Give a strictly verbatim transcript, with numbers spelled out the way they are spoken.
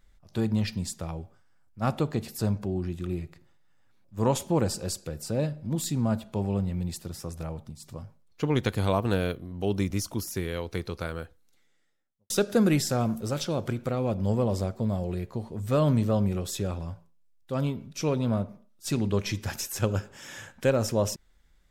A to je dnešný stav. Na to, keď chcem použiť liek v rozpore s es pé cé, musím mať povolenie ministerstva zdravotníctva. Čo boli také hlavné body diskusie o tejto téme? V septembri sa začala pripravovať novela zákona o liekoch, veľmi, veľmi rozsiahla. To ani človek nemá silu dočítať celé. Teraz vlastne